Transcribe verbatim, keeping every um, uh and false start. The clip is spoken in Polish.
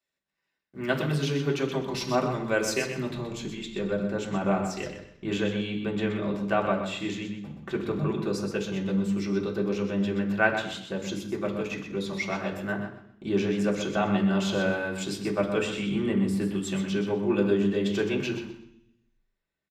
Natomiast jeżeli chodzi o tą koszmarną wersję, no to oczywiście Wer też ma rację. Jeżeli będziemy oddawać, jeżeli kryptowaluty ostatecznie będą służyły do tego, że będziemy tracić te wszystkie wartości, które są szlachetne, jeżeli zaprzedamy nasze wszystkie wartości innym instytucjom, czy w ogóle dojdzie do jeszcze większych